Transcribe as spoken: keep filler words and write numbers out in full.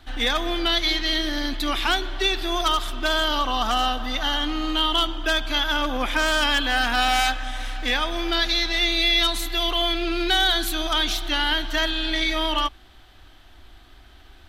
يومئذ تحدث أخبارها بأن ربك أوحى لها يومئذ يصدر الناس أشتاتا ليروا